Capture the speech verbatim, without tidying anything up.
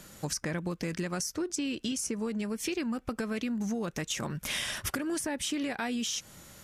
работает для вас в студии, и сегодня в эфире мы поговорим вот о чем. В Крыму сообщили о еще